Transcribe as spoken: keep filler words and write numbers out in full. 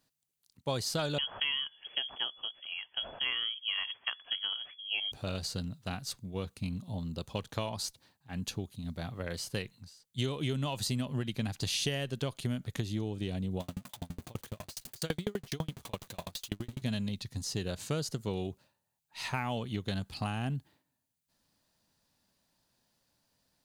by Solo person that's working on the podcast and talking about various things. You're you're not obviously not really going to have to share the document because you're the only one on the podcast. So if you're a joint podcast, you're really going to need to consider, first of all, how you're going to plan.